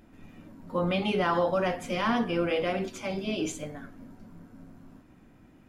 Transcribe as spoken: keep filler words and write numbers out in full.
Komeni da gogoratzea geure erabiltzaile izena.